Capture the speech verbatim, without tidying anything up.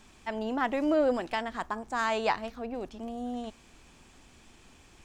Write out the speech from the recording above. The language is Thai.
แบบนี้มาด้วยมือเหมือนกันนะคะตั้งใจอยากให้เขาอยู่ที่นี่